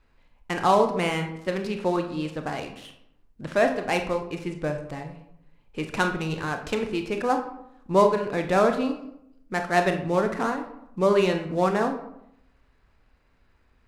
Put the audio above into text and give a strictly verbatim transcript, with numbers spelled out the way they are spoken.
An old man, seventy-four years of age. The first of April is his birthday. His company are Timothy Tickler, Morgan O'Doherty, MacRabbin Mordecai, Mullion Warnell,